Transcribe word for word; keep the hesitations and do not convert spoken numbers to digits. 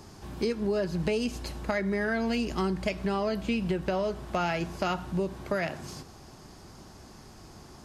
It was based primarily on technology developed by Softbook Press.